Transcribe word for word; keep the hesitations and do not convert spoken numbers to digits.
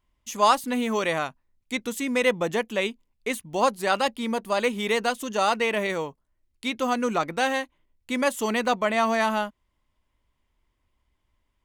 ਵਿਸ਼ਵਾਸ ਨਹੀਂ ਹੋ ਰਿਹਾ ਕਿ ਤੁਸੀਂ ਮੇਰੇ ਬਜਟ ਲਈ ਇਸ ਬਹੁਤ ਜ਼ਿਆਦਾ ਕੀਮਤ ਵਾਲੇ ਹੀਰੇ ਦਾ ਸੁਝਾਅ ਦੇ ਰਹੇ ਹੋ! ਕੀ ਤੁਹਾਨੂੰ ਲੱਗਦਾ ਹੈ ਕਿ ਮੈਂ ਸੋਨੇ ਦਾ ਬਣਿਆ ਹੋਇਆ ਹਾਂ?